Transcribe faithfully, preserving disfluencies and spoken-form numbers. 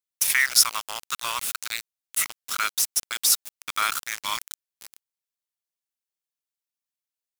Viele Salamanderlarven drin, Flusskrebs, Krebs, Bewächte erwartet.